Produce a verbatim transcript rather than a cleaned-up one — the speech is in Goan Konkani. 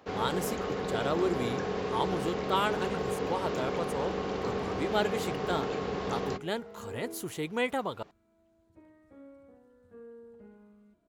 मानसीक उपचारावरवीं हांव म्हजो ताण आनी हुस्को हाताळपाचो प्रभावी मार्ग शिकतां तातूंतल्यान खरेंच सुशेग मेळटा म्हाका.